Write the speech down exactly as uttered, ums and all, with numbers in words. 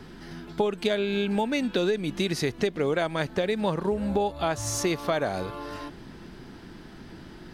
porque al momento de emitirse este programa estaremos rumbo a Sefarad.